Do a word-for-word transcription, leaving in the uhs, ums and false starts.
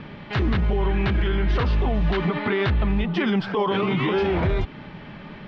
Мы поровну делим все, что угодно, при этом не делим сторону.